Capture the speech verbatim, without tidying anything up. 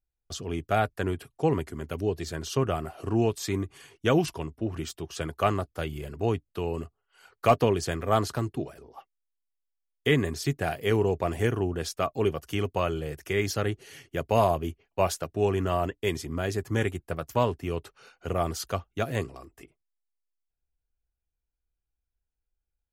oli päättänyt kolmekymmentävuotisen sodan Ruotsin ja uskonpuhdistuksen kannattajien voittoon katolisen Ranskan tuella. Ennen sitä Euroopan herruudesta olivat kilpailleet keisari ja paavi vastapuolinaan ensimmäiset merkittävät valtiot Ranska ja Englanti.